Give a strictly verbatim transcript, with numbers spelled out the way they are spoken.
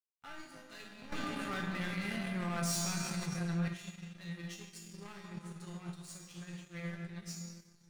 cried Marianne, her eyes sparkling with animation, and her cheeks glowing with the delight of such imaginary happiness.